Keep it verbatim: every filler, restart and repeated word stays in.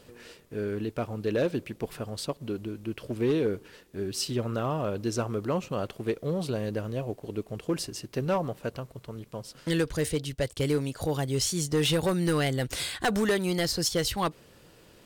euh, les parents d'élèves, et puis pour faire en sorte de, de, de trouver, euh, euh, s'il y en a, euh, des armes blanches. On a trouvé onze l'année dernière au cours de contrôle. C'est, c'est énorme en fait hein, quand on y pense. Le préfet du Pas-de-Calais au micro Radio six de Jérôme Noël. À Boulogne, une association a